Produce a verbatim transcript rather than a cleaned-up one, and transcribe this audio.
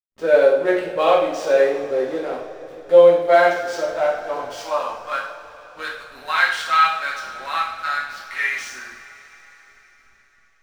to Rick and Bobby saying that, you know, going fast is sometimes going slow. But with livestock, that's a lot of times the case.